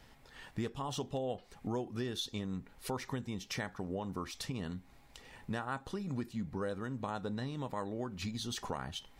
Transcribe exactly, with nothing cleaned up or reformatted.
The Apostle Paul wrote this in First Corinthians chapter one, verse ten. Now I plead with you, brethren, by the name of our Lord Jesus Christ,